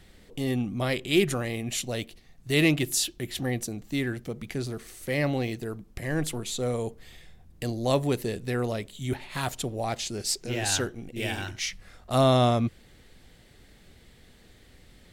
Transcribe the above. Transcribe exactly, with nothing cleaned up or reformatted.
in my age range, like they didn't get experience in theaters, but because their family, their parents were so in love with it, they're like, you have to watch this at yeah, a certain yeah. age. Um,